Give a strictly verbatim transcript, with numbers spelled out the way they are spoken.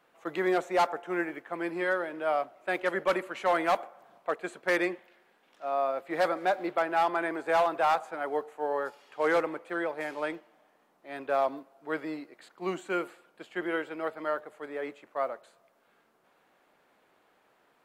for giving us the opportunity to come in here, and uh, thank everybody for showing up, participating. Uh, if you haven't met me by now, my name is Alan Dotz, and I work for Toyota Material Handling, and um, we're the exclusive distributors in North America for the Aichi products.